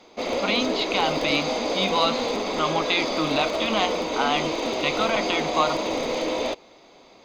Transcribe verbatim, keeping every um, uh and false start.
French campaign, he was promoted to lieutenant and decorated for